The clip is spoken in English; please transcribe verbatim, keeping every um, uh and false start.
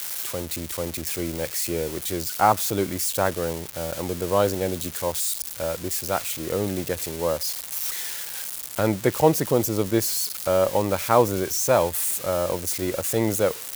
twenty twenty-three next year, which is absolutely staggering. Uh, and with the rising energy costs, uh, this is actually only getting worse. And the consequences of this uh, on the houses itself, uh, obviously, are things that